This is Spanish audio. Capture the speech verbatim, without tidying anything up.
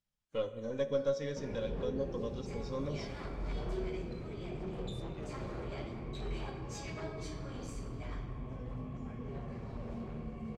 Pero al final de cuentas sigues interactuando con otras personas.